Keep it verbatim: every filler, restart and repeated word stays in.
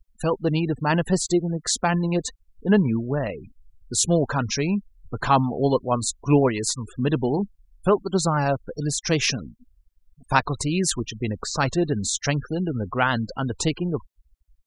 felt the need of manifesting and expanding it in a new way. The small country, become all at once glorious and formidable, felt the desire for illustration. The faculties which had been excited and strengthened in the grand undertaking of